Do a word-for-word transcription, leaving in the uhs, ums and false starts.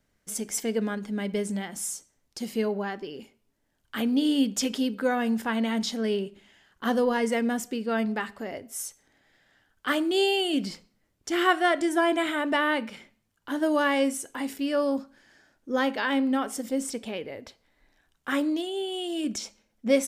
six-figure month in my business to feel worthy. I need to keep growing financially, otherwise I must be going backwards. I need to have that designer handbag, otherwise I feel like I'm not sophisticated. I need this